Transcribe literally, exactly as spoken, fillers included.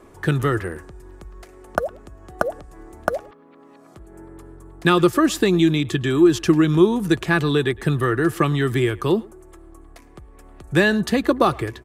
Converter. Now, the first thing you need to do is to remove the catalytic converter from your vehicle. Then take a bucket